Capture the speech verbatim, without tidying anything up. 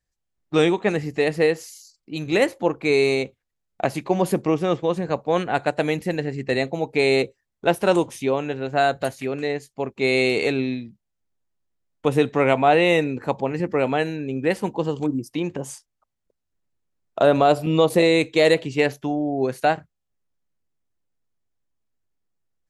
Lo único que necesitas es inglés porque así como se producen los juegos en Japón, acá también se necesitarían como que las traducciones, las adaptaciones, porque el, pues el programar en japonés y el programar en inglés son cosas muy distintas. Además, no sé qué área quisieras tú estar.